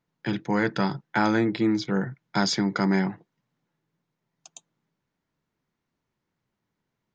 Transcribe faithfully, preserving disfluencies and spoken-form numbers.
El poeta Allen Ginsberg hace un cameo.